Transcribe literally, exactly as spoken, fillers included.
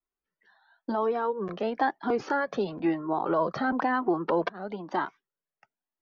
老友唔記得去沙田源禾路參加緩步跑練習